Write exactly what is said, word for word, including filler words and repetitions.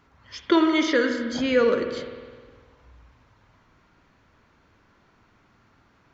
Что мне сейчас делать?